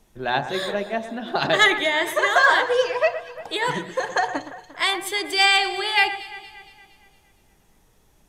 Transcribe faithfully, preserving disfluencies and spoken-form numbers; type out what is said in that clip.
Classic, but I guess not. I guess not. Yep. And today we're